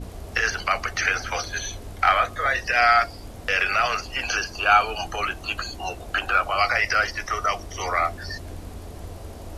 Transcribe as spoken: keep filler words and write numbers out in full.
eZimbabwe Defence Forces avakaita renounce interest yavo mupolitics mukupindira kwavakaita vachitoda kudzora